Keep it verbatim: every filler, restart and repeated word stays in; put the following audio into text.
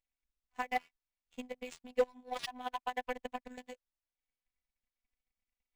அட, இந்த லிஸ்ட் மிகவும் மோசமாக பதப்படுத்தப்பட்டுள்ளது.